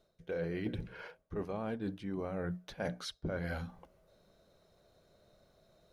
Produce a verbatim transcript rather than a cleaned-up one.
aid, provided you are a taxpayer.